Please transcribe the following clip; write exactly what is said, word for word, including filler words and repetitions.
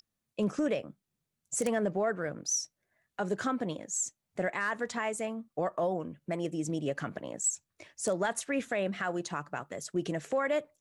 including sitting on the boardrooms of the companies that are advertising or own many of these media companies. So let's reframe how we talk about this. We can afford it.